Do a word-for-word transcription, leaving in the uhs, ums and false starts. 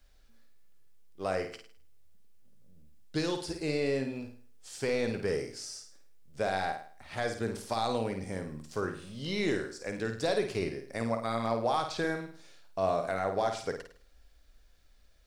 like built-in fan base that has been following him for years, and they're dedicated. And when I watch him, uh, and I watch the